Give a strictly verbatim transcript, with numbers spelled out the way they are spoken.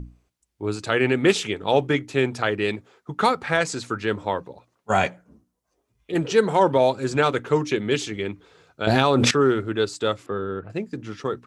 was a tight end at Michigan, all Big Ten tight end, who caught passes for Jim Harbaugh. Right. And Jim Harbaugh is now the coach at Michigan. Uh, Alan True, who does stuff for, I think, the Detroit